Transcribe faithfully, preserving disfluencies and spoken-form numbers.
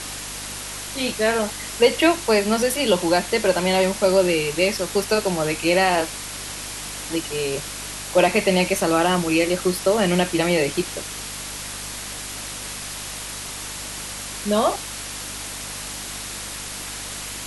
Sí, claro. De hecho, pues no sé si lo jugaste, pero también había un juego de, de eso, justo como de que era de que Coraje tenía que salvar a Muriel justo en una pirámide de Egipto. ¿No?